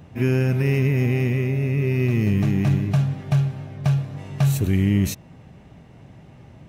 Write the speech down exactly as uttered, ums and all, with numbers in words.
Shri